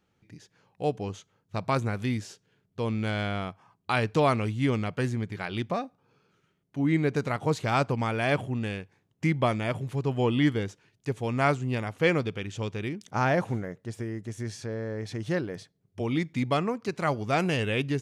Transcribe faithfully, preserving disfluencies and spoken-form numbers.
της. Όπως θα πας να δεις τον ε, αετό Ανογείο να παίζει με τη Γαλύπα, που είναι τετρακόσια άτομα, αλλά έχουν τύμπανα, έχουν φωτοβολίδες και φωνάζουν για να φαίνονται περισσότεροι. Α, έχουνε και, στη, και στις ε, Σεϊχέλες. Πολύ τύμπανο και τραγουδάνε ρέγγες,